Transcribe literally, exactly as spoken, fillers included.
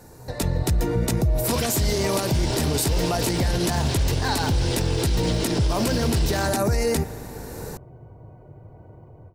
Fukasi wa bibi musumba ziganda. Ah. Wamune mujala we.